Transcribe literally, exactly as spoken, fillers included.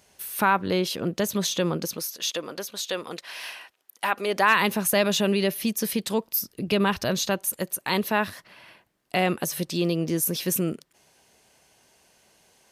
farblich und das muss stimmen und das muss stimmen und das muss stimmen und habe mir da einfach selber schon wieder viel zu viel Druck gemacht, anstatt jetzt einfach, ähm, also für diejenigen, die das nicht wissen,